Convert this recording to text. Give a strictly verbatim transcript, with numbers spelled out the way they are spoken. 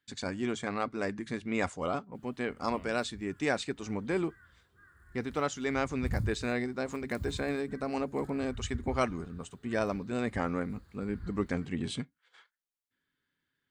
σε εξαργύρωση αν Apple άι ντι ξέρεις μία φορά, οπότε άμα περάσει διετία ασχέτως μοντέλου, γιατί τώρα σου λέει με iPhone δεκατέσσερα, γιατί τα iPhone δεκατέσσερα είναι και τα μόνα που έχουν το σχετικό hardware. Να το πει για άλλα μοντέλα δεν έχει κανένα νόημα, δηλαδή δεν πρόκειται να λειτουργήσει.